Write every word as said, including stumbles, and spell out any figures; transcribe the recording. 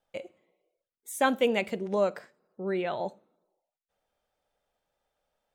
something that could look real.